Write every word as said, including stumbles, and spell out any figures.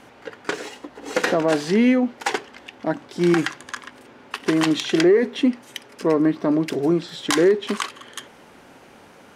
Tá vazio. Aqui tem um estilete. Provavelmente tá muito ruim esse estilete.